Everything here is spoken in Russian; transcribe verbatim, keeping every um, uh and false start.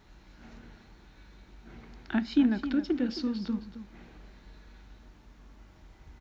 афина кто тебя создал